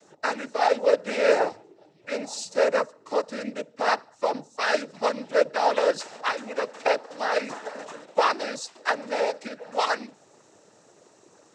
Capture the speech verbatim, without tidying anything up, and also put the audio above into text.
And if I were there, instead of cutting it back from five hundred dollars, I would have kept my bonus and make it one